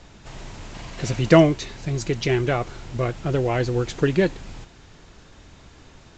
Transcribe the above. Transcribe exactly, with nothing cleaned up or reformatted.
because if you don't, things get jammed up, but otherwise it works pretty good.